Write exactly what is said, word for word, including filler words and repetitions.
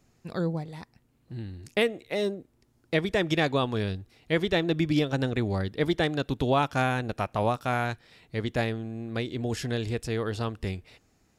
or wala. Mm. And and every time ginagawa mo yun, every time nabibigyan ka ng reward, every time natutuwa ka, natatawa ka, every time may emotional hit sa'yo or something,